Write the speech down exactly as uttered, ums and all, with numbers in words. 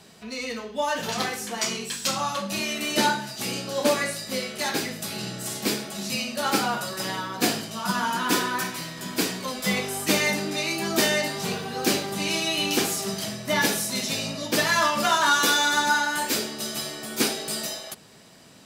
In a one-horse sleigh, so giddy up, jingle horse, pick up your feet, jingle around the clock. We'll mix and mingle and jingling feet, that's the Jingle Bell Rock.